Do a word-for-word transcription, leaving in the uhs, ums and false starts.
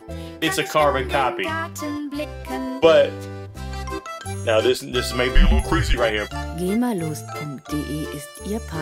it's a carbon copy. But now this this may be a little crazy right here. Gemalos punkt de ist Ihr